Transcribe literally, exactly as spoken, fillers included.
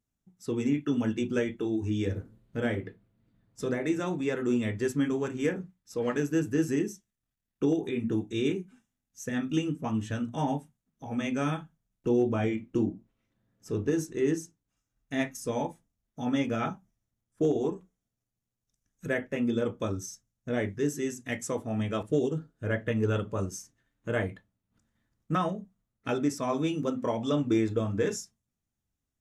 So we need to multiply two here, right? So that is how we are doing adjustment over here. So what is this? This is two into a sampling function of omega two by two. So this is x of omega four rectangular pulse, right? This is x of omega four rectangular pulse, right? Now I'll be solving one problem based on this.